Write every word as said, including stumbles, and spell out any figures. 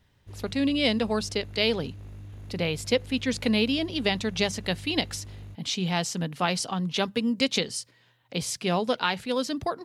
Thanks for tuning in to Horse Tip Daily. Today's tip features Canadian eventer Jessica Phoenix, and she has some advice on jumping ditches, a skill that I feel is important